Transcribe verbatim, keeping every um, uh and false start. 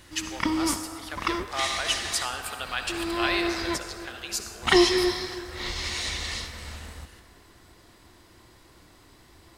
gesprochen hast. Ich habe hier ein paar Beispielzahlen von der Mein Schiff drei, das ist jetzt also kein riesengroßes Schiff.